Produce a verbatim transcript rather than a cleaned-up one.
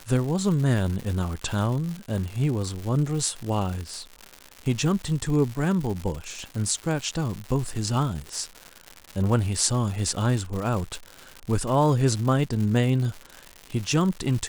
There was a man in our town, and he was wondrous wise. He jumped into a bramble bush and scratched out both his eyes. And when he saw his eyes were out, with all his might and main, he jumped into